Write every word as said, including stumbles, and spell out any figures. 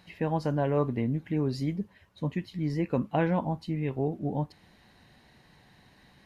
Différents analogues des nucléosides sont utilisés comme agents antiviraux ou anti